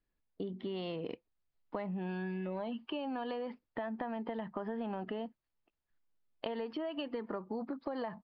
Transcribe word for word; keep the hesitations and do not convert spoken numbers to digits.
y que pues no es que no le des tanta mente a las cosas, sino que el hecho de que te preocupes por las